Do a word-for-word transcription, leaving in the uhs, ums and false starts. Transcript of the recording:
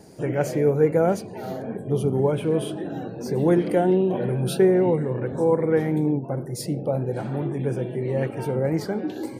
De casi dos décadas, los uruguayos se vuelcan a los museos, los recorren, participan de las múltiples actividades que se organizan